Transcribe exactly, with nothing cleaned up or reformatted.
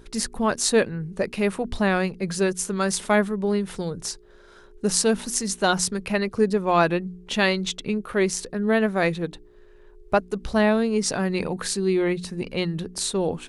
It is quite certain that careful ploughing exerts the most favourable influence. The surface is thus mechanically divided, changed, increased and renovated, but the ploughing is only auxiliary to the end sought.